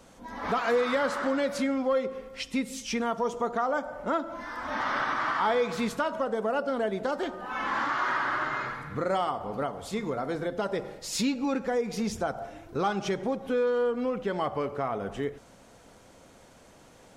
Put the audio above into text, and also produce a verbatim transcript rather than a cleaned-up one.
Da, ia spuneți-mi voi, știți cine a fost pe cală? A? A existat cu adevărat în realitate? Bravo, bravo, sigur, aveți dreptate. Sigur că a existat. La început nu-l chema pe cală, ci